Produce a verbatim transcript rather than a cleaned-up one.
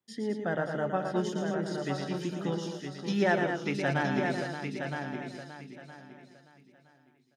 Para trabajos muy específicos y artesanales.